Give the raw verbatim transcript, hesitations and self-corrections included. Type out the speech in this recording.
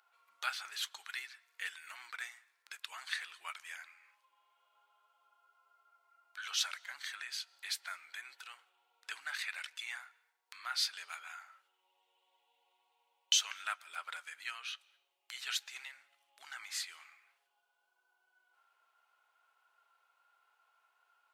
vas a descubrir el nombre de tu ángel guardián. Los arcángeles están dentro de una jerarquía más elevada. Son la palabra de Dios y ellos tienen una misión.